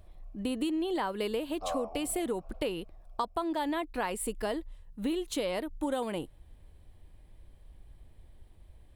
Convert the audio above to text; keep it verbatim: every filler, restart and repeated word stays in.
दीदींनी लावलेले हे छोटेसे रोपटे अपंगांना ट्रायसिकल, व्हीलचेअर पुरवणे.